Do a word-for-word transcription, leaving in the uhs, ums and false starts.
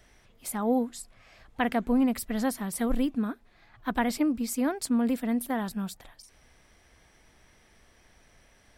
i segurs perquè puguin expressar-se al seu ritme, apareixen visions molt diferents de les nostres.